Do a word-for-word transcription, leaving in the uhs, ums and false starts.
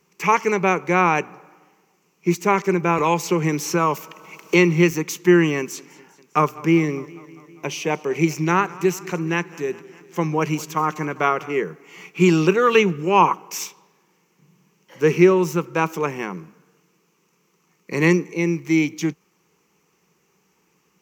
talking about God, he's talking about also himself in his experience of being a shepherd. He's not disconnected from what he's talking about here. He literally walked the hills of Bethlehem. And in, in the